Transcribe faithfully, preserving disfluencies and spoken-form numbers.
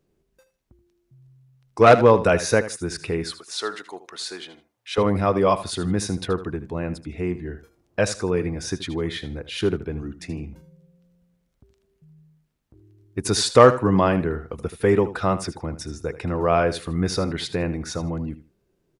Gladwell dissects this case with surgical precision, showing how the officer misinterpreted Bland's behavior, escalating a situation that should have been routine. It's a stark reminder of the fatal consequences that can arise from misunderstanding someone you